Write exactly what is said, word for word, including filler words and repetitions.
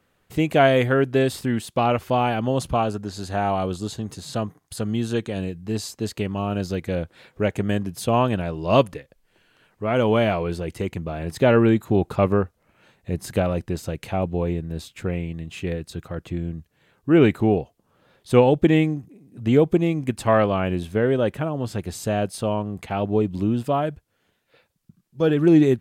I think I heard this through Spotify. I'm almost positive this is how I was listening to some some music, and it, this this came on as like a recommended song, and I loved it. Right away, I was like taken by it. It's got a really cool cover. It's got like this like cowboy in this train and shit. It's a cartoon. Really cool. So opening the opening guitar line is very like kind of almost like a sad song, cowboy blues vibe. But it really it